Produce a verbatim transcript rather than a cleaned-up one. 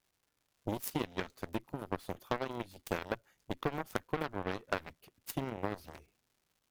Missy Elliott découvre son travail musical et commence à collaborer avec Tim Mosley.